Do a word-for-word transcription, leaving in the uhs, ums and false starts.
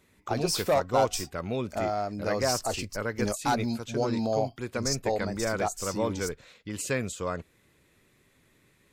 Comunque fagocita molti um, ragazzi, should, ragazzini, you know, facendoli completamente cambiare, stravolgere il senso anche